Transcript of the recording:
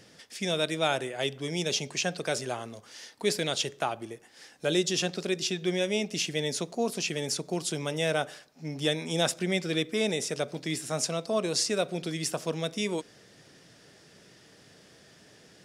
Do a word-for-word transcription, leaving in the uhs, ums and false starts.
fino ad arrivare ai duemilacinquecento casi l'anno. Questo è inaccettabile. La legge centotredici del duemilaventi ci viene in soccorso, ci viene in soccorso in maniera di inasprimento delle pene, sia dal punto di vista sanzionatorio sia dal punto di vista formativo.